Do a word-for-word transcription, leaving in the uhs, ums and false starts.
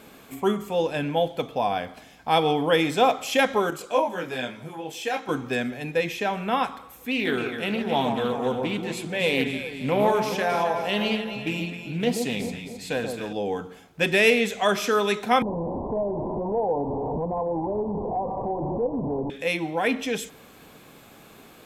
fruitful and multiply. I will raise up shepherds over them who will shepherd them, and they shall not fear any longer or be dismayed, nor shall any be missing, says the Lord. The days are surely coming, says the Lord, when I will raise up for David a righteous